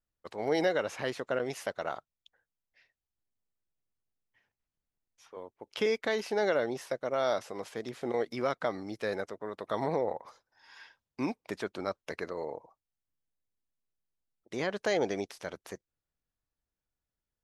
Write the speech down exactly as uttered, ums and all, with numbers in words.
と思いながら最初から見てたから、そう、こう警戒しながら見てたから、そのセリフの違和感みたいなところとかも、んってちょっとなったけど、リアルタイムで見てたら絶